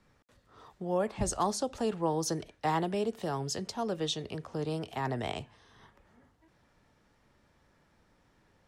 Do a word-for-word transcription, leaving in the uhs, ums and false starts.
Ward has also played roles in animated films and television, including anime.